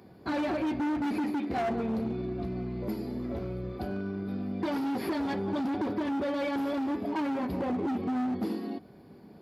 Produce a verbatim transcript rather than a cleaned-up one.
Ayah ibu di sisi kami, kami sangat membutuhkan belayan lembut ayah dan ibu.